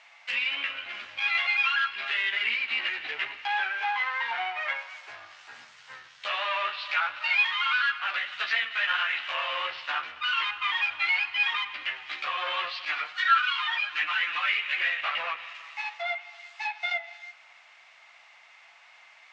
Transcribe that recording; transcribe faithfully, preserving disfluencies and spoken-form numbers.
Tosca, adesso sempre la risposta. Tosca, ne vai un morire che fa fuoco.